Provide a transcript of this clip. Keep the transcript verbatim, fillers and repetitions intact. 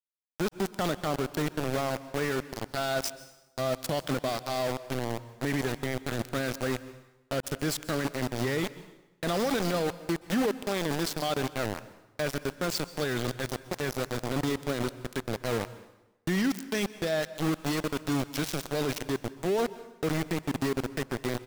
this this kind of conversation around players in the past, uh, talking about how you know, maybe their game couldn't translate uh, to this current N B A. And I want to know, if you were playing in this modern era, as a defensive player, as, a, as, a, as an N B A player in this particular era, do you think that you would be able to do just as well as you did before, or do you think you'd be able to take your game